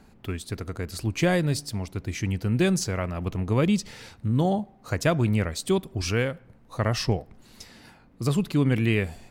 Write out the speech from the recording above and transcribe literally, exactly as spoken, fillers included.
То есть это какая-то случайность, может, это еще не тенденция, рано об этом говорить, но хотя бы не растет уже хорошо. За сутки умерли